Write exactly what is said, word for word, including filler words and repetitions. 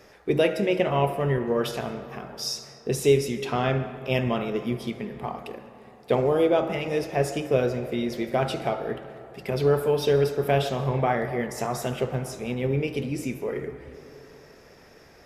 We'd like to make an offer on your Rohrstown house. This saves you time and money that you keep in your pocket. Don't worry about paying those pesky closing fees, we've got you covered. Because we're a full-service professional home buyer here in South Central Pennsylvania, we make it easy for you.